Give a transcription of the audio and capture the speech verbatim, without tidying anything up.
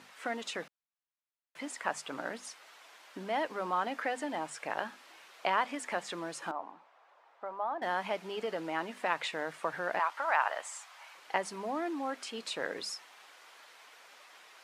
furniture. His customers met Romana Krzeneska at his customer's home. Romana had needed a manufacturer for her apparatus as more and more teachers